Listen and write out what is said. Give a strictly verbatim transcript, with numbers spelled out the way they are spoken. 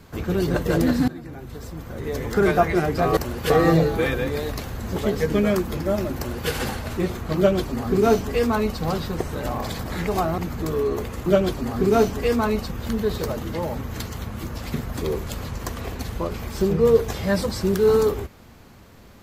그런 답변을 드리진 않겠습니다. 예, 그런 답변을 잘. 네, 네. 혹시 대통령 건강은 예, 건강은 좀 건강 꽤 많이 좋아하셨어요. 그동안 그 건강은 좀 건강 꽤 많이 힘드셔가지고 그 뭐 선거 계속 선거.